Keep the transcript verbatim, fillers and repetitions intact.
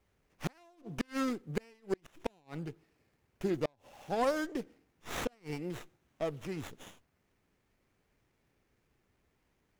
How do they respond to the hard sayings of Jesus?